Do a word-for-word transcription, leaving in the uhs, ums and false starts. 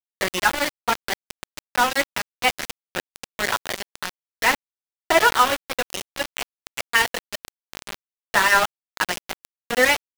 thirty dollars, twenty dollars, four dollars. So I don't always take a piece of it. It has a style, I like to consider it.